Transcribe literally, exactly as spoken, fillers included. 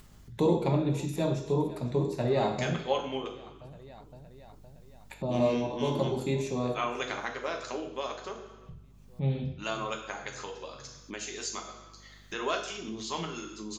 الطرق كمان اللي مشيت فيها مش طرق، كان طرق سريعة كان فاهم. حوار مو فالموضوع كان امم مخيف شوية. اقول لك على حاجه بقى تخوف بقى اكتر. مم. لا انا اقول لك على حاجه تخوف بقى اكتر. ماشي اسمع بقى. دلوقتي نظام ال-